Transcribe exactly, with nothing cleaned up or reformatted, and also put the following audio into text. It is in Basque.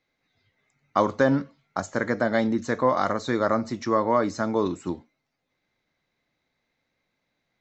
Aurten, azterketa gainditzeko arrazoi garrantzitsuagoa izango duzu.